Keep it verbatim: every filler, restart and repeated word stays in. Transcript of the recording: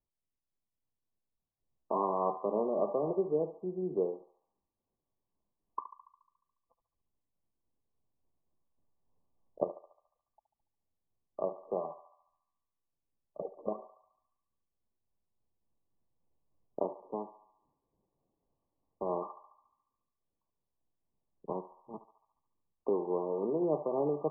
अपहरण अपहरण तो वेब सीरीज है। अच्छा अच्छा अच्छा। हाँ अच्छा। तो वो नहीं अपहरण का